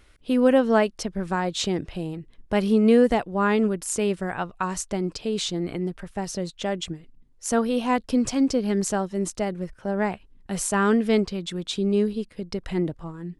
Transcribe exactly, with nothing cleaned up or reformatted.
He would have liked to provide champagne, but he knew that wine would savor of ostentation in the professor's judgment, so he had contented himself instead with claret, a sound vintage which he knew he could depend upon.